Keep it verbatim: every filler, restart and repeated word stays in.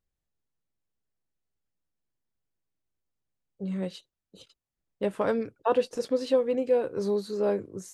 Ja, ich, ich, ja, vor allem dadurch, das muss ich auch weniger so sozusagen